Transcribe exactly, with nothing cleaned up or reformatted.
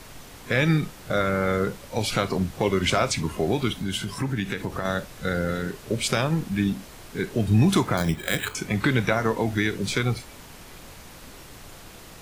En uh, als het gaat om polarisatie bijvoorbeeld, dus, dus groepen die tegen elkaar uh, opstaan, die uh, ontmoeten elkaar niet echt en kunnen daardoor ook weer ontzettend